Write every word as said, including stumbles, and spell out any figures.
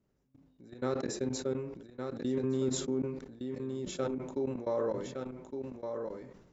Zeenat Essenson, Lim Nee Soon, Lim Nee Chan Kum Wah Roy.